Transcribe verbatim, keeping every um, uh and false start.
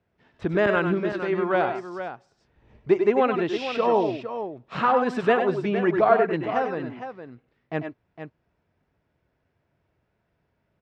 to men on whom his favor rests. They, they wanted to show how this event was being regarded in heaven. And